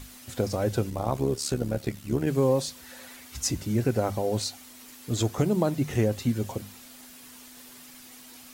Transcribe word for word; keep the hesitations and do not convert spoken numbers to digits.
auf der Seite Marvel Cinematic Universe. Ich zitiere daraus: So könne man die kreative Kon